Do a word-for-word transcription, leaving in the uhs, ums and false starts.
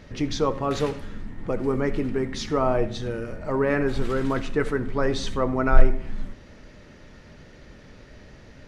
Jigsaw puzzle, but we're making big strides. Uh, Iran is a very much different place from when I